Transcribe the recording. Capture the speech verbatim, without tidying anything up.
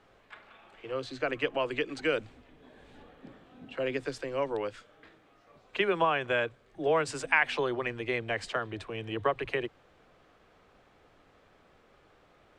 He knows he's got to get while the getting's good. Try to get this thing over with. Keep in mind that Lawrence is actually winning the game next turn between the Abrupt Decay